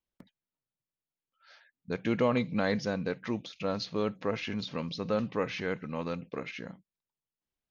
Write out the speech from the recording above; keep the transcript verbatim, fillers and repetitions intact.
The Teutonic Knights and their troops transferred Prussians from southern Prussia to northern Prussia.